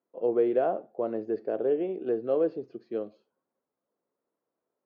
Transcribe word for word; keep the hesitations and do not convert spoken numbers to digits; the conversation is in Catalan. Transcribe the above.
Ho veurà quan es descarregui les noves instruccions.